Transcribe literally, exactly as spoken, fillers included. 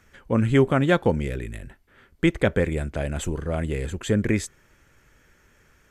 on hiukan jakomielinen. Pitkäperjantaina surraan Jeesuksen rist